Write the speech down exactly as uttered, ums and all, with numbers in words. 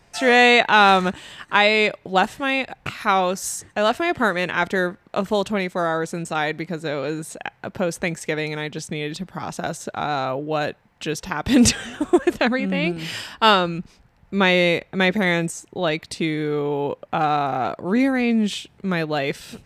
Yesterday, um, I left my house. I left my apartment after a full twenty-four hours inside because it was post Thanksgiving and I just needed to process uh, what just happened with everything. Mm. Um, my my parents like to uh, rearrange my life